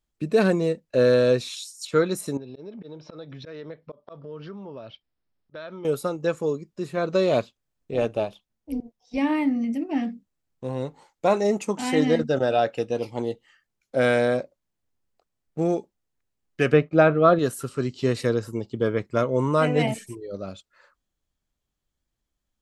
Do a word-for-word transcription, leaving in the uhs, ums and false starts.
Bir de hani eee, ş- şöyle sinirlenir. Benim sana güzel yemek yapma borcum mu var? Beğenmiyorsan defol git dışarıda yer. Ya der. Yani değil mi? Hı hı. Ben en çok şeyleri de Aynen. merak ederim. Hani eee, bu bebekler var ya sıfır iki yaş arasındaki bebekler. Onlar ne Evet. düşünüyorlar?